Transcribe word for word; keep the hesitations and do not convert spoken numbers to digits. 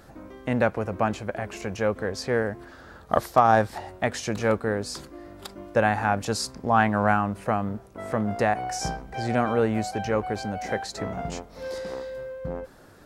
end up with a bunch of extra jokers. Here are five extra jokers that I have just lying around from, from decks, because you don't really use the jokers and the tricks too much.